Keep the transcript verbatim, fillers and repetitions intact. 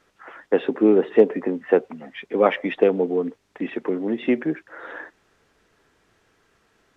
é superior a cento e trinta e sete milhões. Eu acho que isto é uma boa notícia para os municípios,